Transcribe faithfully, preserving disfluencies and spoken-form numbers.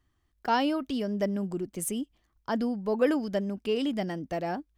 ಕಾಯೋಟಿಯೊಂದನ್ನು ಗುರುತಿಸಿ, ಅದು ಬೊಗಳುವುದನ್ನು ಕೇಳಿದ ನಂತರ